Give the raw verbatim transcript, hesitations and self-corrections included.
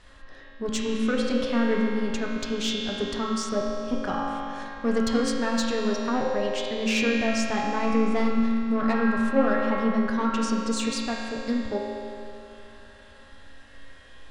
which we first encountered in the interpretation of the tongue slip hiccough, where the toastmaster was outraged and assured us that neither then nor ever before had he been conscious of disrespectful impulse